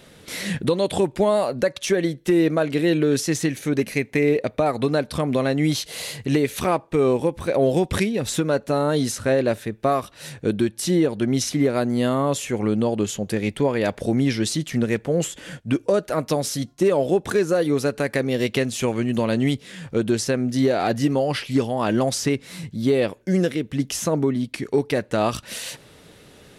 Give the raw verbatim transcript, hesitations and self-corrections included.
Dans notre point d'actualité, malgré le cessez-le-feu décrété par Donald Trump dans la nuit, les frappes ont repris ce matin. Israël a fait part de tirs de missiles iraniens sur le nord de son territoire et a promis, je cite, une réponse de haute intensité en représailles aux attaques américaines survenues dans la nuit de samedi à dimanche. L'Iran a lancé hier une réplique symbolique au Qatar.